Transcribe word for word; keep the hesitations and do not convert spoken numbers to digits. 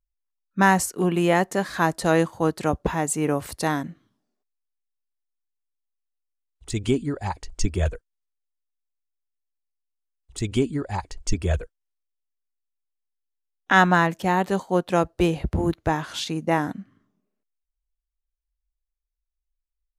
مسئولیت خطای خود را پذیرفتن. To get your act together. To get your act together. عملکرد خود را بهبود بخشیدن.